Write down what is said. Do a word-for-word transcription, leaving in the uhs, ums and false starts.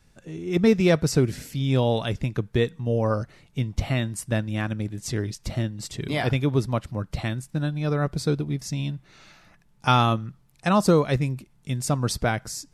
it made the episode feel, I think, a bit more intense than the animated series tends to. Yeah. I think it was much more tense than any other episode that we've seen. Um, and also, I think in some respects,